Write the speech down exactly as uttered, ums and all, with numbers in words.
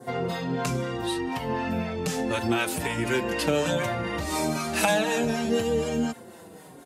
But my favorite color has